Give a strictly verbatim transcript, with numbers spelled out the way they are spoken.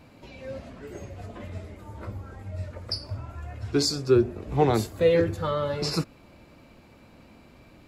This is the, hold on. It's fair time.